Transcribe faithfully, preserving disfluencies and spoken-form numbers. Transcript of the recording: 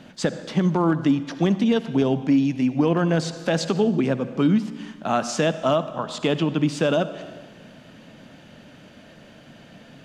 September the twentieth will be the Wilderness Festival. We have a booth uh, set up or scheduled to be set up.